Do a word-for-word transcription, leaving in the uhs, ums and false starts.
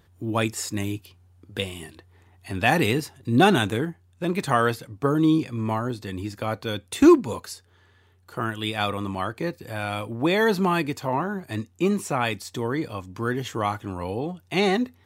Whitesnake band. And that is none other than guitarist Bernie Marsden. He's got uh, two books currently out on the market. Uh, Where's My Guitar? An Inside Story of British Rock and Roll, and